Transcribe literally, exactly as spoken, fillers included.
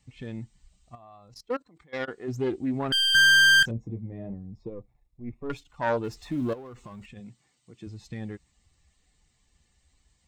function uh, start compare is that we want a sensitive manner, and so we first call this toLower function, which is a standard